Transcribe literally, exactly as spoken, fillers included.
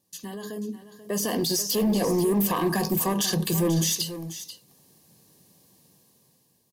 schnelleren, besser im System der Union verankerten Fortschritt gewünscht.